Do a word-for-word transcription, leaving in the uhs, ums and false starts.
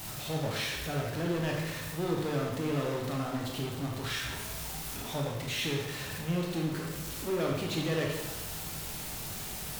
havas felek legyenek. Volt olyan tél, ahol talán egy kétnapos havat is mértünk. Olyan kicsi gyerek